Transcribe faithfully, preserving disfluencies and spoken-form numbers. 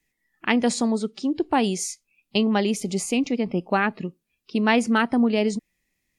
Ainda somos o quinto país, em uma lista de cento e oitenta e quatro, que mais mata mulheres